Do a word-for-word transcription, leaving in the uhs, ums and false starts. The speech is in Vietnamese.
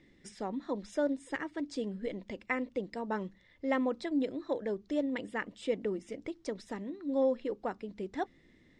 Xóm Hồng Sơn, xã Vân Trình, huyện Thạch An, tỉnh Cao Bằng là một trong những hộ đầu tiên mạnh dạn chuyển đổi diện tích trồng sắn, ngô hiệu quả kinh tế thấp.